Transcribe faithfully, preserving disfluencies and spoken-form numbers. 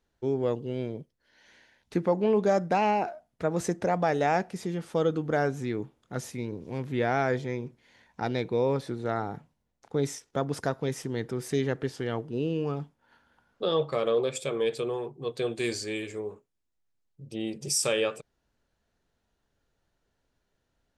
ou algum, tipo, algum lugar dá para você trabalhar que seja fora do Brasil, assim, uma viagem a negócios, a para buscar conhecimento, ou seja, a pessoa em alguma. Não, cara, honestamente, eu não, não tenho desejo de, de sair